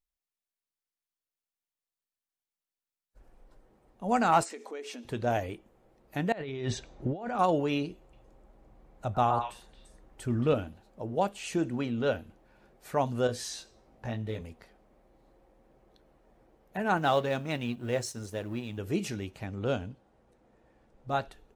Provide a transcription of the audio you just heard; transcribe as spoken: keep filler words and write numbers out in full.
I want to ask a question today, and that is, what are we about to learn, or what should we learn from this pandemic? And I know there are many lessons that we individually can learn, but